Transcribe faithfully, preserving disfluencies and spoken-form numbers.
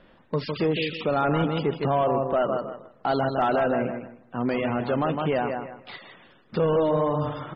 उसके शुक्राने के तौर पर अल्लाह ताला ने हमें यहाँ जमा किया। तो